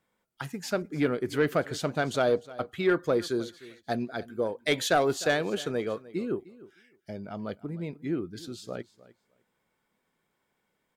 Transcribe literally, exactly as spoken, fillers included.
I think some, you know, it's very fun because sometimes I appear places and I go egg salad sandwich and they go, ew. And I'm like, what do you mean, ew? This is like